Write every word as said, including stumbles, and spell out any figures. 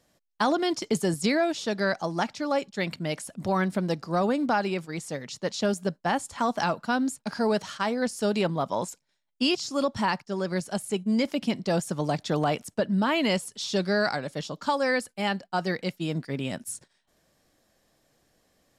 Element is a zero-sugar electrolyte drink mix born from the growing body of research that shows the best health outcomes occur with higher sodium levels. Each little pack delivers a significant dose of electrolytes, but minus sugar, artificial colors, and other iffy ingredients.